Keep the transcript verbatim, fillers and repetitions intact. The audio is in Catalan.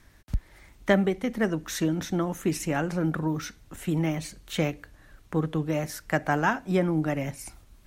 També té traduccions no oficials en rus, finès, txec, portuguès, català i en hongarès.